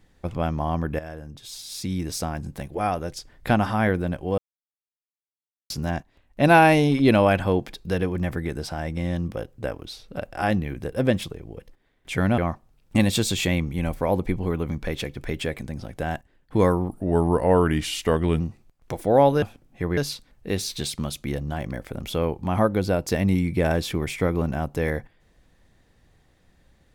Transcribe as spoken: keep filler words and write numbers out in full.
with my mom or dad and just see the signs and think, wow, that's kind of higher than it was and that. And I, you know, I'd hoped that it would never get this high again, but that was, I knew that eventually it would. Sure enough, we are. And it's just a shame, you know, for all the people who are living paycheck to paycheck and things like that, who are were already struggling before all this. Here we are. This, this just must be a nightmare for them. So my heart goes out to any of you guys who are struggling out there.